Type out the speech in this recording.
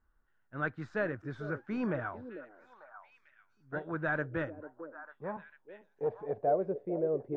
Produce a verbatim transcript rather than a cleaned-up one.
And like you said, if this was a female, what would that have been? Yeah. If if that was a female and people